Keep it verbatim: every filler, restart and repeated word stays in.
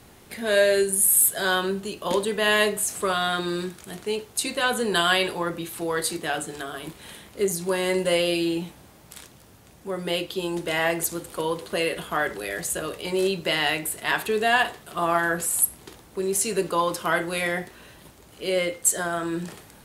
because um, the older bags from I think two thousand nine or before two thousand nine is when they were making bags with gold-plated hardware. So any bags after that are, when you see the gold hardware, it um,